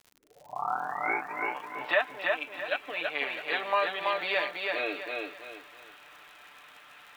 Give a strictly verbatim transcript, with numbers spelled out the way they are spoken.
Definitely, definitely here. It reminds me of N B A.